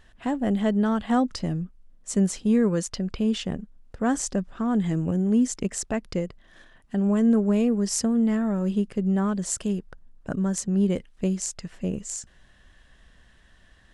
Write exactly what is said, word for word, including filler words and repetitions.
Heaven had not helped him, since here was temptation thrust upon him when least expected, and when the way was so narrow he could not escape, but must meet it face to face.